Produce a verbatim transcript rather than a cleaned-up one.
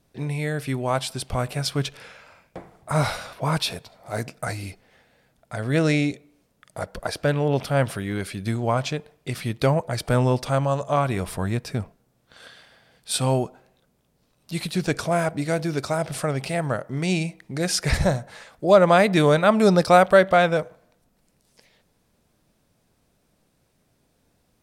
in here if you watch this podcast, which uh, watch it. I I I really I, I spend a little time for you if you do watch it. If you don't, I spend a little time on the audio for you too. So you could do the clap. You got to do the clap in front of the camera. Me, this guy, what am I doing? I'm doing the clap right by the...